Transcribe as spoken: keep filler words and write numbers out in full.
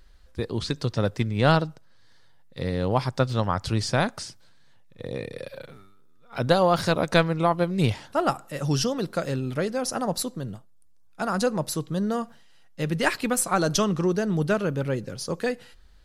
وستة وثلاثين يارد، واحد تاتشداون مع ثلاثة ساكس. أداء آخر كان من لعبة منيح. طلع هجوم الك... الرايدرز أنا مبسوط منه، أنا عن جد مبسوط منه. بدي أحكي بس على جون جرودن مدرب الرايدرز. أوكي